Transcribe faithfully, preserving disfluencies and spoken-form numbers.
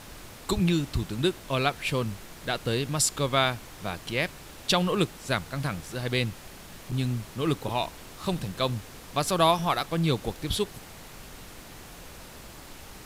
cũng như Thủ tướng Đức Olaf Scholz đã tới Moscow và Kiev trong nỗ lực giảm căng thẳng giữa hai bên. Nhưng nỗ lực của họ không thành công và sau đó họ đã có nhiều cuộc tiếp xúc